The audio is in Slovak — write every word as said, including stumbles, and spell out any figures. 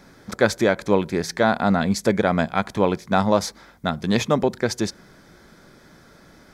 Podcasty Aktuality bodka es ká a na Instagrame Aktuality na hlas. Na dnešnom podcaste